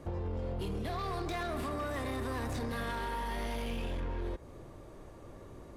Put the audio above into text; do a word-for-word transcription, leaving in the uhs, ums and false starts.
You know I'm down for whatever tonight.